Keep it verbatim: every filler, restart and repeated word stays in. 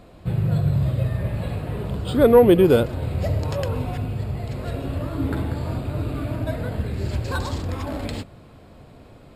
She doesn't normally do that.